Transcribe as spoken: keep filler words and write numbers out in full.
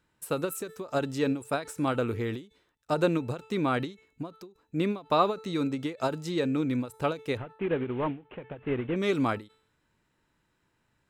ಸದಸ್ಯತ್ವ ಅರ್ಜಿಯನ್ನು ಫ್ಯಾಕ್ಸ್ ಮಾಡಲು ಹೇಳಿ, ಅದನ್ನು ಭರ್ತಿ ಮಾಡಿ ಮತ್ತು ನಿಮ್ಮ ಪಾವತಿಯೊಂದಿಗೆ ಅರ್ಜಿಯನ್ನು ನಿಮ್ಮ ಸ್ಥಳಕ್ಕೆ ಹತ್ತಿರವಿರುವ ಮುಖ್ಯ ಕಚೇರಿಗೆ ಮೇಲ್ ಮಾಡಿ.